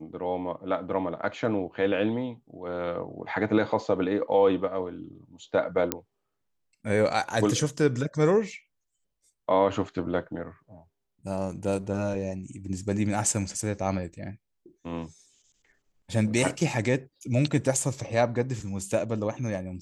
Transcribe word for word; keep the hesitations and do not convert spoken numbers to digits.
دراما، لا دراما لا اكشن وخيال علمي و- والحاجات اللي هي خاصه بالاي اي بقى والمستقبل و... ايوه، ع- انت وال... شفت بلاك ميرور؟ اه شفت بلاك ميرور اه. ده ده ده يعني بالنسبه لي من احسن المسلسلات اللي اتعملت يعني، امم عشان بيحكي حاجات ممكن تحصل في الحياه بجد في المستقبل لو احنا يعني